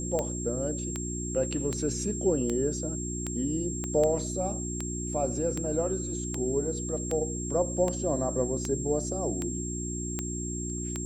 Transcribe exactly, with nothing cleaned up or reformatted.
importante para que você se conheça e possa fazer as melhores escolhas para proporcionar para você boa saúde.